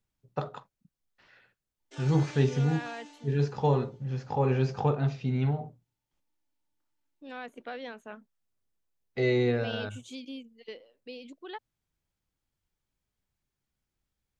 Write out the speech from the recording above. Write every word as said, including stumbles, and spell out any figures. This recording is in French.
Tac. J'ouvre Facebook Euh, tu- et je scrolle, je scrolle et je scrolle infiniment. Non, c'est pas bien ça. Et Mais euh, tu utilises. euh, Mais du coup, là,